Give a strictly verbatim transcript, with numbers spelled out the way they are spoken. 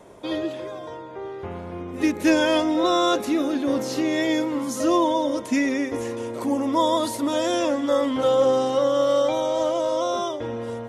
Ditën t'ju lutim Zotit, kur mos me nënda